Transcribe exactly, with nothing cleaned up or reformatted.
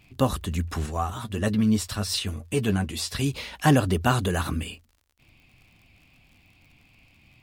porte du pouvoir, de l'administration et de l'industrie à leur départ de l'armée.